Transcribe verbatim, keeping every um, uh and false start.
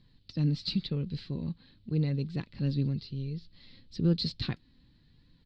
done this tutorial before, we know the exact colours we want to use. So we'll just type